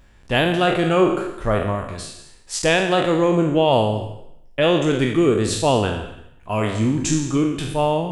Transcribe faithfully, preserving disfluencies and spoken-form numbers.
Stand like an oak, cried Marcus. Stand like a Roman wall. Eldred the Good is fallen. Are you too good to fall?